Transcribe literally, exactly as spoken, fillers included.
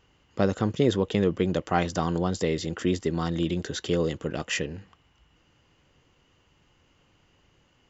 but the company is working to bring the price down once there is increased demand leading to scale in production